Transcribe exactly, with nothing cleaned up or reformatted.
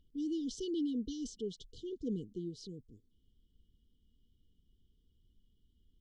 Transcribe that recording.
Why, they are sending ambassadors to compliment the usurper.